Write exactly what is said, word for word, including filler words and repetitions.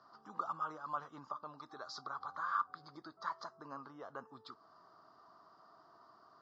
Juga amalia-amalia infaknya mungkin tidak seberapa, tapi begitu cacat dengan riya dan ujub.